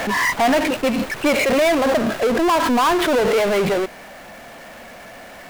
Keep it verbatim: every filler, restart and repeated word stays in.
है ना, कि, कितने मतलब एकदम आसमान छू लेते हैं भाई जब